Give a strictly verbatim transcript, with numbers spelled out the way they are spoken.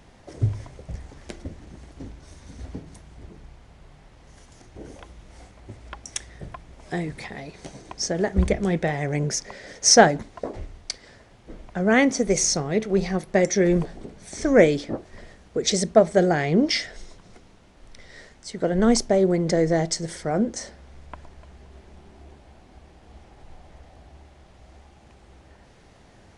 Okay, so let me get my bearings. So around to this side we have bedroom three, which is above the lounge. So you've got a nice bay window there to the front.